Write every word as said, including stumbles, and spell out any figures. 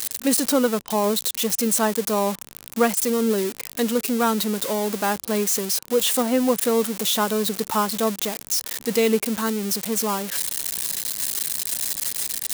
Mister Tulliver paused just inside the door, resting on Luke and looking round him at all the bare places, which for him were filled with the shadows of departed objects, the daily companions of his life.